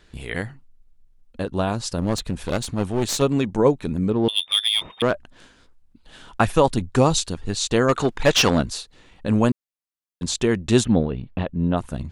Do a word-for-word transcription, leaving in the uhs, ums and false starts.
Here? At last, I must confess, my voice suddenly broke in the middle of a threat. I felt a gust of hysterical petulance, and went and stared dismally at nothing.